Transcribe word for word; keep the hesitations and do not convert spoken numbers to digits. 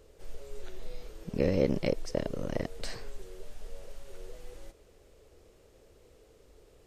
Go ahead and exit that.